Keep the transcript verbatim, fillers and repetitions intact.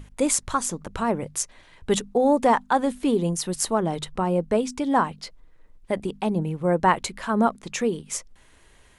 This puzzled the pirates, but all their other feelings were swallowed by a base delight that the enemy were about to come up the trees.